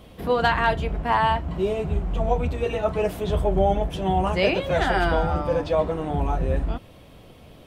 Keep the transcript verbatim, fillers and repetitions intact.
Before that, how do you prepare? Yeah, you know what, we do a little bit of physical warm-ups and all that. Do get the first ones going, a bit of jogging and all that, yeah.